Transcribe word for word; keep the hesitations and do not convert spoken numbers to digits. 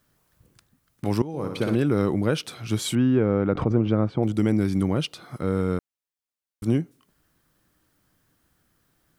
Bonjour, Pierre-Emile Umbrecht. Je suis euh, la troisième génération du domaine Zine Umbrecht. Euh, bienvenue.